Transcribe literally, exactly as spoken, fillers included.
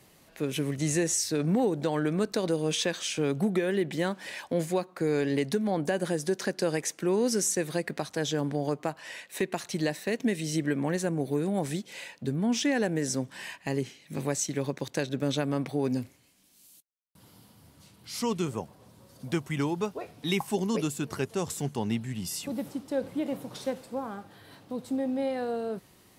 Je vous le disais, ce mot dans le moteur de recherche Google, eh bien, on voit que les demandes d'adresses de traiteurs explosent. C'est vrai que partager un bon repas fait partie de la fête, mais visiblement, les amoureux ont envie de manger à la maison. Allez, voici le reportage de Benjamin Braun. Chaud devant. Depuis l'aube, oui. les fourneaux oui. de ce traiteur sont en ébullition. Il faut des petites cuillères et fourchettes, toi. Hein. Donc tu me mets... Euh...